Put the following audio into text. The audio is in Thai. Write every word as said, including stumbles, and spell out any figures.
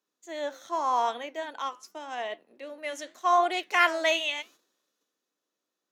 ซื้อของได้เดินออกซฟอร์ดดูมิวสิคัลด้วยกันอะไรอย่างเงี้ย